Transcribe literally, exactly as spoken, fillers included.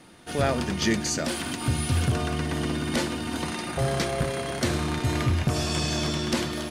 Pull out with the jigsaw.